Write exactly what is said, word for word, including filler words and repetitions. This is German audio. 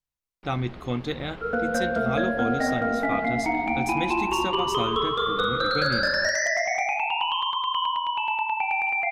Damit konnte er die zentrale Rolle seines Vaters als mächtigster Vasall der Krone übernehmen.